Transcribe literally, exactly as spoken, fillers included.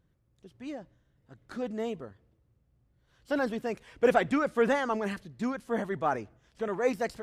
Just be a, a good neighbor. Sometimes we think, but if I do it for them, I'm going to have to do it for everybody. It's going to raise expectations.